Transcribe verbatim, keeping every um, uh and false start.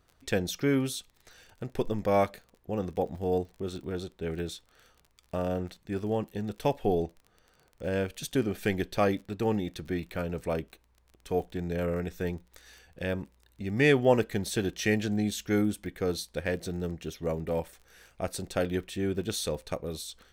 ten screws and put them back, one in the bottom hole, where's it, where's it, there it is, and the other one in the top hole. Uh, just do them finger tight, they don't need to be kind of like torqued in there or anything. Um, you may want to consider changing these screws because the heads in them just round off. That's entirely up to you, they're just self-tappers,